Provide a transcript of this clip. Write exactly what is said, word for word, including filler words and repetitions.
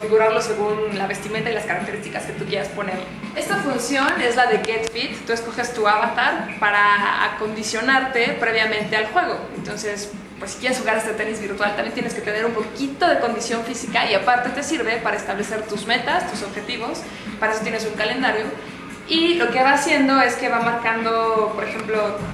configurarlo según la vestimenta y las características que tú quieras poner. Esta función es la de Get Fit. Tú escoges tu avatar para acondicionarte previamente al juego. Entonces, pues si quieres jugar este tenis virtual también tienes que tener un poquito de condición física y aparte te sirve para establecer tus metas, tus objetivos. Para eso tienes un calendario y lo que va haciendo es que va marcando, por ejemplo,